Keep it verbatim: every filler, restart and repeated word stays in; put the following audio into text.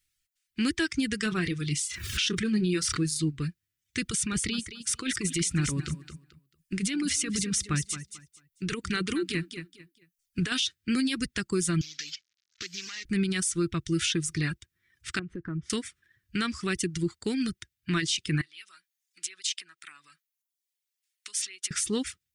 Мы так не договаривались. Шиплю на нее сквозь зубы. Ты посмотри, сколько здесь народу. Где мы все будем спать? Друг на друге? Даш, ну не быть такой занудой. Поднимает на меня свой поплывший взгляд. В конце концов, нам хватит двух комнат, мальчики налево, девочки направо. После этих слов